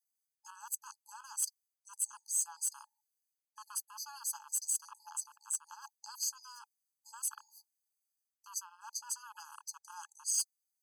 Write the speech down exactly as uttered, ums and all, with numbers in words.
And that's not honest. That's not disaster. Because pushing ourselves to stay positive is not actually positive. There's a much easier way to practice.